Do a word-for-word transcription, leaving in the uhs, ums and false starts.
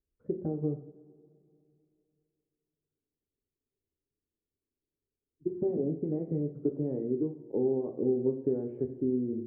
que estava diferente, né, que a gente nunca tenha ido, ou, ou você acha que